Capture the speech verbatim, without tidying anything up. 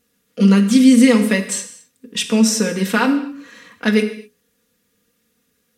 on a divisé en fait, je pense, les femmes avec